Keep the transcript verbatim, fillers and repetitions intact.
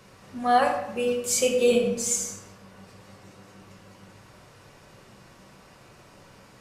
Mark beat seconds.